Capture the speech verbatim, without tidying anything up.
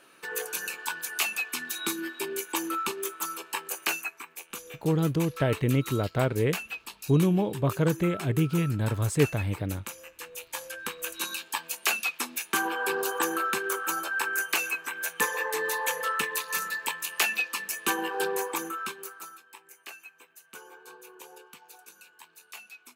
ᱠᱚᱲᱟ ᱫᱚ ᱴᱟᱭᱴᱮᱱᱤᱠ ᱞᱟᱛᱟᱨ ᱨᱮ ᱩᱱᱩᱢᱚᱜ ᱵᱟᱠᱷᱨᱟᱛᱮ ᱟᱹᱰᱤᱜᱮ ᱱᱟᱨᱵᱷᱟᱥᱮ ᱛᱟᱦᱮᱸ ᱠᱟᱱᱟ ᱾